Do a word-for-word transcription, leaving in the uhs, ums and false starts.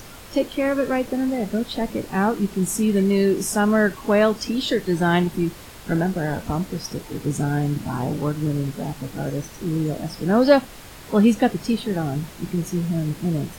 take care of it right then and there. Go check it out. You can see the new summer quail t-shirt design. If you remember our bumper sticker designed by award-winning graphic artist Julio Espinoza. Well, he's got the t-shirt on. You can see him in it.